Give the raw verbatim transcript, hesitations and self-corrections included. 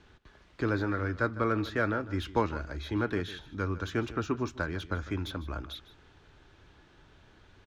que la Generalitat Valenciana disposa, així mateix, de dotacions pressupostàries per a fins semblants.